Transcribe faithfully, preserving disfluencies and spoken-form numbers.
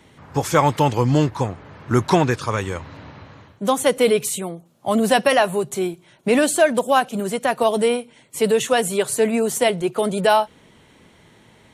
pour faire entendre mon camp, le camp des travailleurs. Dans cette élection, on nous appelle à voter, mais le seul droit qui nous est accordé, c'est de choisir celui ou celle des candidats